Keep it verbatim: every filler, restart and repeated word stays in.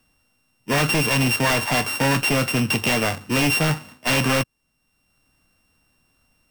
Rogers and his wife had four children together: Lisa, Edward,